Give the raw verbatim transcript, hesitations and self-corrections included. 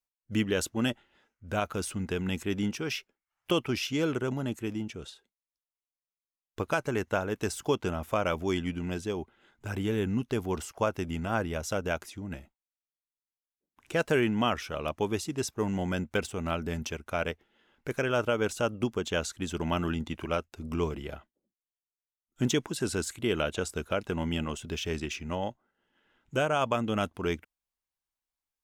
Biblia spune, dacă suntem necredincioși, totuși El rămâne credincios. Păcatele tale te scot în afara voii lui Dumnezeu, dar ele nu te vor scoate din aria sa de acțiune. Catherine Marshall a povestit despre un moment personal de încercare pe care l-a traversat după ce a scris romanul intitulat Gloria. Începuse să scrie la această carte în o mie nouă sute șaizeci și nouă, dar a abandonat proiectul